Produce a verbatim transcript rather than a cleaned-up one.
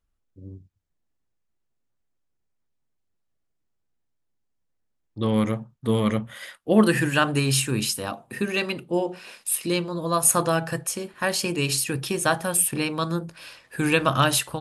Doğru, doğru. Orada Hürrem değişiyor işte ya. Hürrem'in o Süleyman'a olan sadakati her şeyi değiştiriyor ki zaten Süleyman'ın Hürrem'e aşık